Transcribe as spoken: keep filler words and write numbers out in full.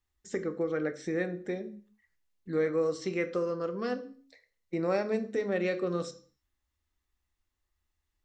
que ocurre el accidente, luego sigue todo normal y nuevamente me haría conocer